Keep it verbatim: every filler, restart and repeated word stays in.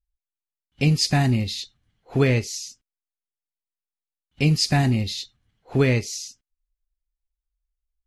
In Spanish, juez. In Spanish, juez.